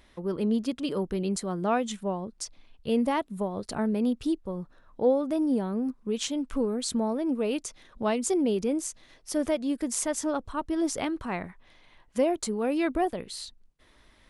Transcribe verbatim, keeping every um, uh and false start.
will immediately open into a large vault. In that vault are many people, old and young, rich and poor, small and great, wives and maidens, so that you could settle a populous empire. There too are your brothers.